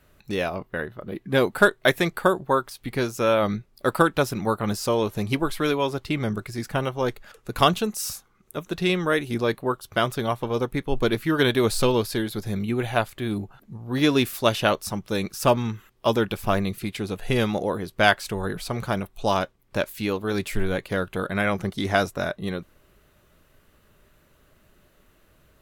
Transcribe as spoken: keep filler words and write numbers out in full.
Yeah, very funny. No, Kurt, I think Kurt works because, um, or Kurt doesn't work on his solo thing. He works really well as a team member because he's kind of like the conscience of the team, right? He like works bouncing off of other people. But if you were going to do a solo series with him, you would have to really flesh out something, some other defining features of him or his backstory or some kind of plot that feel really true to that character. And I don't think he has that, you know.